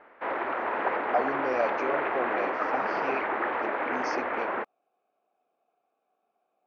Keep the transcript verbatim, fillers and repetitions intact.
Hay un medallón con la efigie del príncipe.